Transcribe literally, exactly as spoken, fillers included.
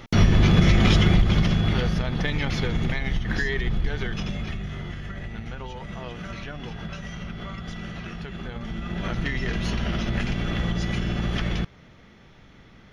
The Santeños have managed to create a desert in the middle of the jungle. It took them a few years.